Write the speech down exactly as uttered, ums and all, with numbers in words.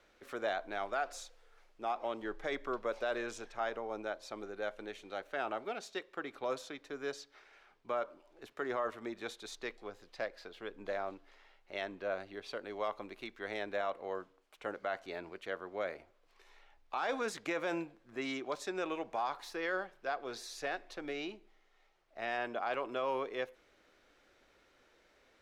for that. Now, that's not on your paper, but that is a title, and that's some of the definitions I found. I'm going to stick pretty closely to this, but it's pretty hard for me just to stick with the text that's written down, and uh, you're certainly welcome to keep your hand out or turn it back in, whichever way. I was given the, what's in the little box there, that was sent to me, and I don't know if